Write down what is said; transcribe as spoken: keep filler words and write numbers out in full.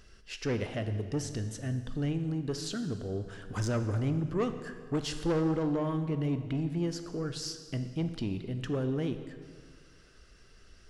Straight ahead in the distance and plainly discernible was a running brook, which flowed along in a devious course and emptied into a lake.